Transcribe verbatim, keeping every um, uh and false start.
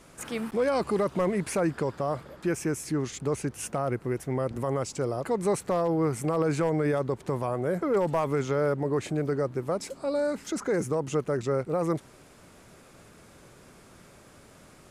Z kim? No ja akurat mam i psa, i kota. Pies jest już dosyć stary, powiedzmy ma dwanaście lat. Kot został znaleziony i adoptowany. Były obawy, że mogą się nie dogadywać, ale wszystko jest dobrze, także razem